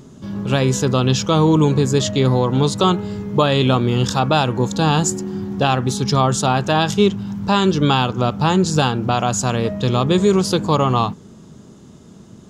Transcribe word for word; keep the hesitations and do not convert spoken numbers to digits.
رئیس دانشگاه علوم پزشکی هرمزگان با اعلام این خبر گفته است در بیست و چهار ساعت اخیر پنج مرد و پنج زن بر اثر ابتلا به ویروس کرونا